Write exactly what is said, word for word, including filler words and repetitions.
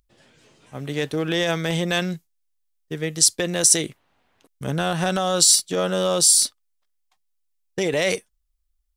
Om de kan duellere med hinanden. Det er virkelig spændende at se. Men han har også gjort noget også. Det er i dag.